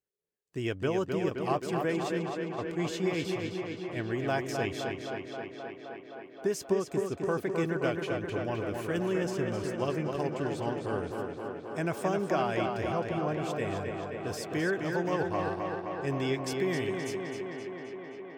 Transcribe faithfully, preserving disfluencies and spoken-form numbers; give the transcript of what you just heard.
The ability, the ability of observation, observation appreciation, appreciation, and relaxation. This book is the perfect introduction to one of the friendliest and most loving cultures on earth, and a fun guide to help you understand the spirit of aloha and the experience